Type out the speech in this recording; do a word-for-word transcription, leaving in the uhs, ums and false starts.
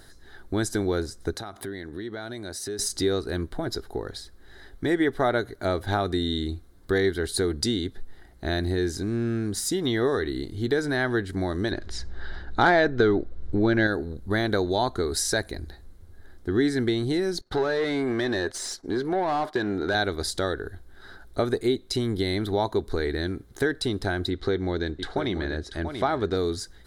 Winston was the top three in rebounding, assists, steals, and points, of course. Maybe a product of how the Braves are so deep and his mm, seniority. He doesn't average more minutes. I had the winner Randall Walco second. The reason being his playing minutes is more often that of a starter. Of the eighteen games Walco played in, thirteen times he played more than twenty minutes, and five of those